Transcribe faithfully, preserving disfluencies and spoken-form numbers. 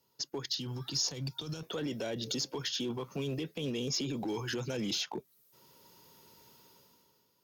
esportivo que segue toda a atualidade desportiva com independência e rigor jornalístico.